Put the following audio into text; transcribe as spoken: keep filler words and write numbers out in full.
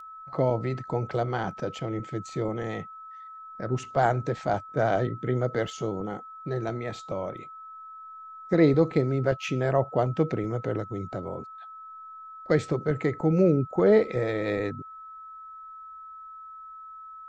Covid conclamata, c'è un'infezione ruspante fatta in prima persona nella mia storia. Credo che mi vaccinerò quanto prima per la quinta volta. Questo perché comunque eh,